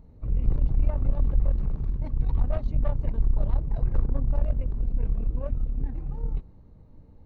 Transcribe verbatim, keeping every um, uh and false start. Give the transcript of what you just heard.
Deci nu știam, eram să facem. Aveam și vase de spălat, mâncare de cruz pentru toți.